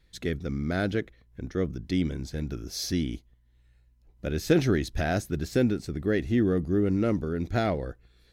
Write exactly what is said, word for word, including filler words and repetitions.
which gave them magic and drove the demons into the sea. But as centuries passed, the descendants of the great hero grew in number and power.